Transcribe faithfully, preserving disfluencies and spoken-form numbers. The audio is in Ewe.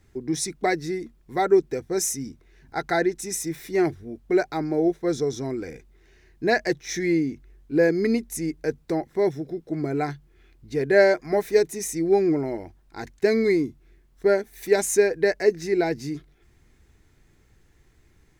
wòɖu sikpadzi va ɖo teƒe si akaɖiti si fia ŋu kple amewo ƒe zɔzɔ le. Ne etsoe le miniti etɔ̃ ƒe ŋukuku me la, dze ɖe mɔfiati si woŋlɔ ateŋui ƒe fiase ɖe edzi la dzi.